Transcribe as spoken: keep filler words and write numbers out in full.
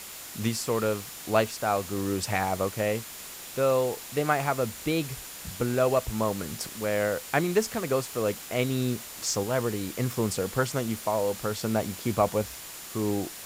these sort of lifestyle gurus have, okay? They'll, they might have a big blow-up moment where, I mean, this kind of goes for, like, any celebrity, influencer, person that you follow, person that you keep up with who